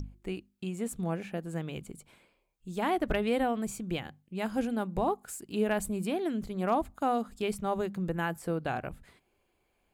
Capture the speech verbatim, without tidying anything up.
Ты изи сможешь это заметить. Я это проверила на себе. Я хожу на бокс, и раз в неделю на тренировках есть новые комбинации ударов.